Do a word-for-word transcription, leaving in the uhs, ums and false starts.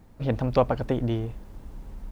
เห็นทำตัวปกติดี